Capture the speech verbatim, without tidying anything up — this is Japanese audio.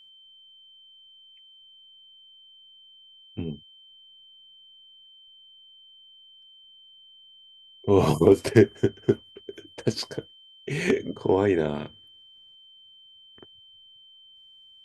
うん。うわ、待って。確かに。怖いな。